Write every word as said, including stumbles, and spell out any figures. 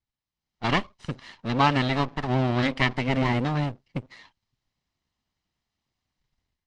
अरे विमान हेलीकॉप्टर वो वही कैटेगरी आई ना भाई।